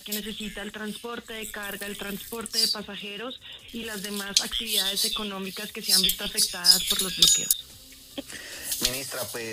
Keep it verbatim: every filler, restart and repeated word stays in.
que necesita el transporte de carga, el transporte de pasajeros y las demás actividades económicas que se han visto afectadas por los bloqueos. Ministra, pues